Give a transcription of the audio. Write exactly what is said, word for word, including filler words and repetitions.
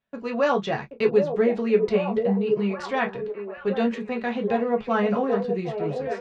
Perfectly well, Jack. It was bravely obtained and neatly extracted. But don't you think I had better apply an oil to these bruises?